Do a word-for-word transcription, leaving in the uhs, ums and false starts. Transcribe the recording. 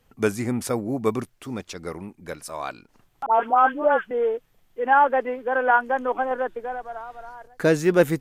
በዚህም ሰው በብርቱ መቸገሩን ገልጸዋል። ከዚህ በፊት